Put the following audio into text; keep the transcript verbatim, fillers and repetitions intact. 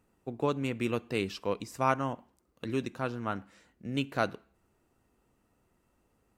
kogod mi je bilo teško i stvarno, ljudi, kažem vam, nikad